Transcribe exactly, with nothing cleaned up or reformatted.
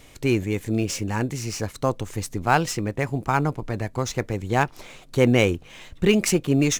Αυτή η διεθνή συνάντηση, σε αυτό το φεστιβάλ συμμετέχουν πάνω από πεντακόσια παιδιά και νέοι. Πριν ξεκινήσουν